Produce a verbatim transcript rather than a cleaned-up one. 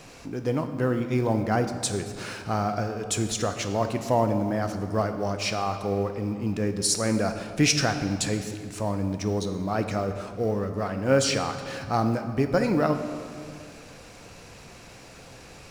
They're not very elongated tooth, uh, a tooth structure like you'd find in the mouth of a great white shark, or in, indeed the slender fish trapping teeth that you'd find in the jaws of a mako or a grey nurse shark. Um, being relatively